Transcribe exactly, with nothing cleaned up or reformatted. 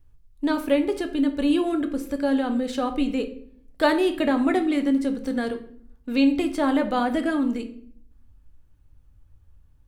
నా ఫ్రెండ్ చెప్పిన pre owned పుస్తకాలు అమ్మే షాప్ ఇదే, కానీ ఇక్కడ అమ్మడం లేదని చెబుతున్నారు. వింటే చాలా బాధగా ఉంది.